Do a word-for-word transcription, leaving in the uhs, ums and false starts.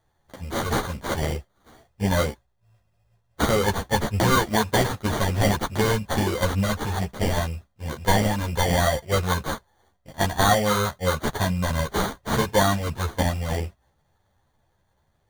consistency, you know, so it's, it's you're, you're basically saying, hey, it's good to, as much as you can, you know, day in and day out, whether it's an hour or it's ten minutes, sit down with your family,